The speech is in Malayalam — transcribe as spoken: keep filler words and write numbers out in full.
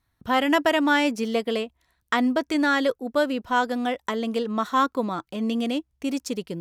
ഭരണപരമായ ജില്ലകളെ അൻപത്തിനാല് ഉപവിഭാഗങ്ങൾ അല്ലെങ്കിൽ മഹാകുമ എന്നിങ്ങനെ തിരിച്ചിരിക്കുന്നു.